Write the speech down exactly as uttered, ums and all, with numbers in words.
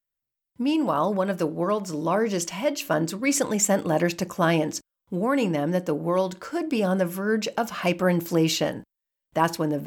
Meanwhile, one of the world's largest hedge funds recently sent letters to clients, warning them that the world could be on the verge of hyperinflation. That's when the